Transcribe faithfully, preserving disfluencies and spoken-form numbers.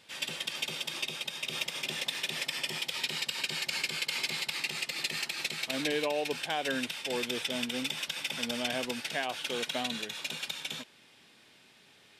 I made all the patterns for this engine, and then I have them cast at a foundry.